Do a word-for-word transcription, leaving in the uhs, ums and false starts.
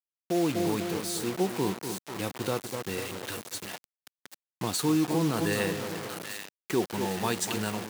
行為においてはすごく役立っていたんですね。まあそういうこんなで今日この毎月なのか